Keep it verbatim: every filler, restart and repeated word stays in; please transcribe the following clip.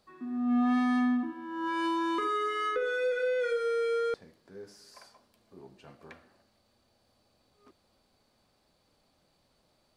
Take this little jumper.